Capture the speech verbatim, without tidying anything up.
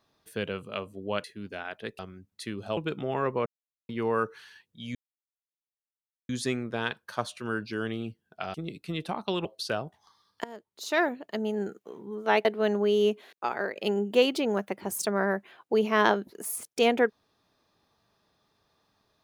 fit of, of what to that. Um, to help a bit more about your you using that customer journey, uh, can you can you talk a little upsell? Uh, sure. I mean, like when we are engaging with the customer, we have standard